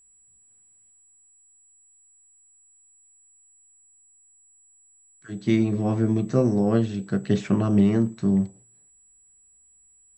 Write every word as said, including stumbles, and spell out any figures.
Porque envolve muita lógica, questionamento.